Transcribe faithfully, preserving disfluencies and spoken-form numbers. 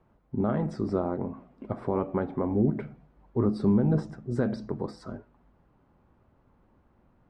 Nein zu sagen erfordert manchmal Mut oder zumindest Selbstbewusstsein.